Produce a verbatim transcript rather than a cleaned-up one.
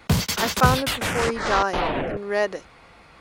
I found it before he died and read it.